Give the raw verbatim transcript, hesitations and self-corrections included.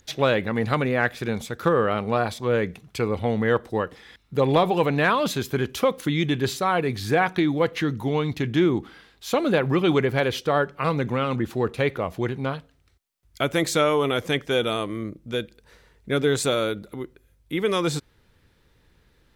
leg. I mean, how many accidents occur on last leg to the home airport? The level of analysis that it took for you to decide exactly what you're going to do, some of that really would have had to start on the ground before takeoff, would it not? I think so, and I think that um, that you know, there's a even though this is